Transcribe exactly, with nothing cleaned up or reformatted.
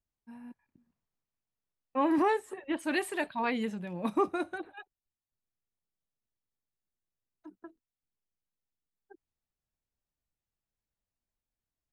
思わず、いや、それすら可愛いです、でも。